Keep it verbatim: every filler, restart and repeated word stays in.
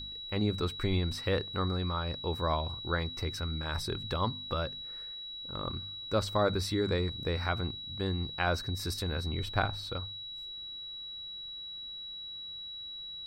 any of those premiums hit, normally my overall rank takes a massive dump, but um, thus far this year, they, they haven't been as consistent as in years past, so...